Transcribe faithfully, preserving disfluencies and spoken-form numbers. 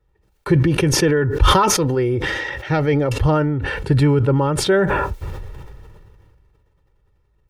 could be considered possibly having a pun to do with the monster.